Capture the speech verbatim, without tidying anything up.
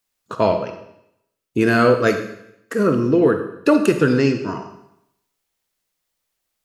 calling. You know, like, good Lord, don't get their name wrong.